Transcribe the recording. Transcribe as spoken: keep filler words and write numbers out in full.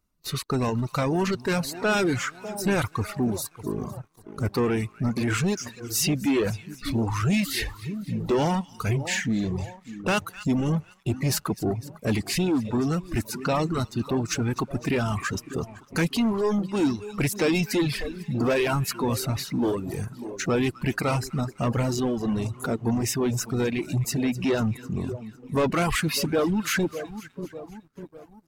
Иисус сказал: «На кого же ты оставишь церковь русскую, которой надлежит себе служить до кончины?» Так ему, епископу Алексею, было предсказано от святого человека патриаршества. Каким же он был? Представитель дворянского сословия, человек прекрасно образованный, как бы мы сегодня сказали, интеллигентный, вобравший в себя лучшие